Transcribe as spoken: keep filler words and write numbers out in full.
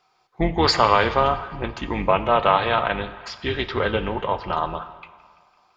Hugo Saraiva nennt die Umbanda daher eine „spirituelle Notaufnahme“.